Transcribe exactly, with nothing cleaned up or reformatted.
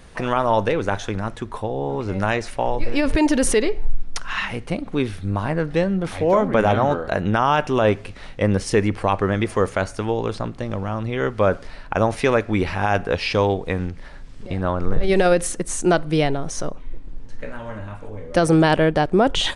Walking around all day was actually not too cold. It was a nice fall. You, you've been to the city? I think we've might have been before, I but remember. I don't, uh, not like in the city proper, maybe for a festival or something around here, but I don't feel like we had a show in, yeah. you know, in Linz. You know, it's it's not Vienna, so. It's like an hour and a half away, right? Doesn't matter that much.